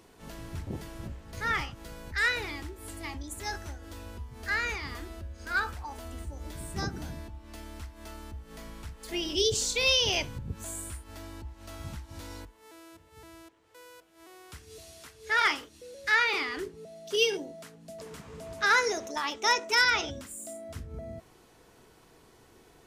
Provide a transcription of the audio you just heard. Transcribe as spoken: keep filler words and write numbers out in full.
Hi, I am semicircle. I am half of the full circle. three D shapes. Hi, I am cube. I look like a dice.